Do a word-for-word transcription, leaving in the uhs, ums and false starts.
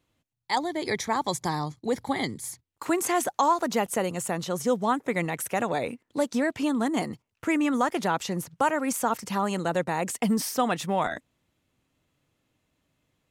Elevate your travel style with Quince. Quince has all the jet-setting essentials you'll want for your next getaway, like European linen, premium luggage options, buttery soft Italian leather bags, and so much more.